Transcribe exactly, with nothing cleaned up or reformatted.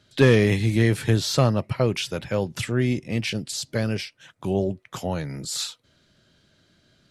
day he gave his son a pouch that held three ancient Spanish gold coins.